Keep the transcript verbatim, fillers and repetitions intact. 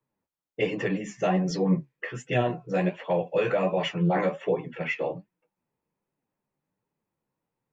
Er hinterließ seinen Sohn Christian, seine Frau Olga war schon lange vor ihm verstorben.